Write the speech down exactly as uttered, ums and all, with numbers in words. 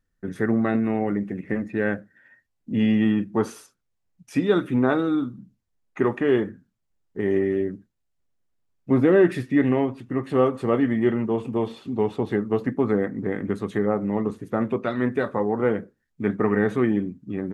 el ser humano, la inteligencia. Y pues sí, al final creo que eh, pues debe de existir, ¿no? Sí, creo que se va, se va a dividir en dos, dos, dos, socie- dos tipos de, de, de sociedad, ¿no? Los que están totalmente a favor de, del progreso y, y el